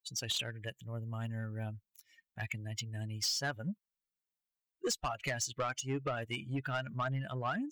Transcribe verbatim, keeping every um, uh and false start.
since I started at the Northern Miner um, back in nineteen ninety-seven. This podcast is brought to you by the Yukon Mining Alliance.